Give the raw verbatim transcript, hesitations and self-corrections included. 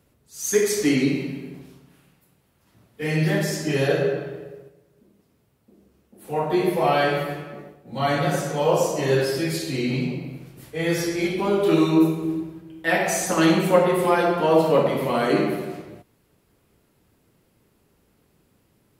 sixty tangent square forty-five minus cos square sixty is equal to x sin forty-five cos forty-five